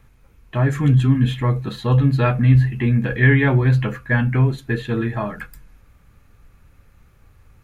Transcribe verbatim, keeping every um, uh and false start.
Typhoon June struck the southern Japanese, hitting the area west of Kanto especially hard.